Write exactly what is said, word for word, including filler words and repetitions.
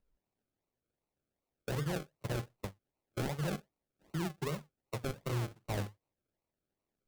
Verge recte, glabre, simple o perfecte.